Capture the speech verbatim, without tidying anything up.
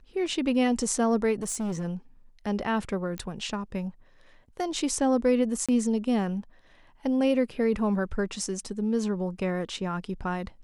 Here she began to celebrate the season, and afterwards went shopping. Then she celebrated the season again, and later carried home her purchases to the miserable garret she occupied.